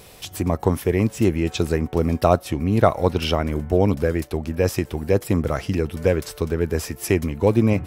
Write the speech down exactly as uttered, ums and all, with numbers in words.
Šcima konferencije Vijeća za implementaciju mira održane u Bonu devetog i desetog decembra hiljadu devetsto devedeset sedme. godine